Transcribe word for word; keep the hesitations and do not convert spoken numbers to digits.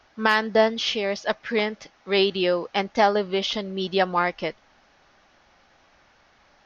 Mandan shares a print, radio, and television media market.